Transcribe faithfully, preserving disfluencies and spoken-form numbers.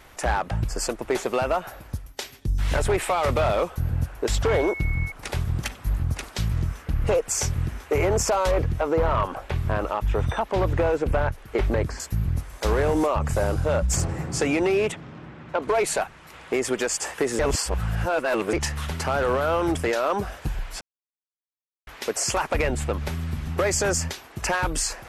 Tab. It's a simple piece of leather. As we fire a bow, the string hits the inside of the arm, and after a couple of goes of that, it makes a real mark there and hurts. So you need a bracer. These were just pieces of velvet tied around the arm, so would slap against them. Bracers, tabs,